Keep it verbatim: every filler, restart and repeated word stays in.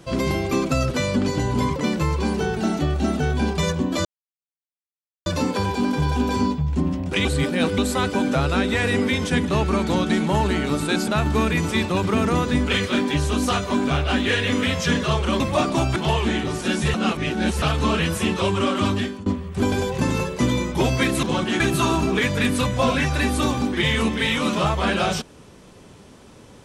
Prisinel to svakog dana jer im vinček dobro godi, molio se stav Gorici dobro rodi. Prikleti su svakog dana jer im vinček dobro godi, molio se zjedna vite stav Gorici dobro rodi. Kupicu, konjivicu, litricu po litricu, piju, piju dva pajdaša.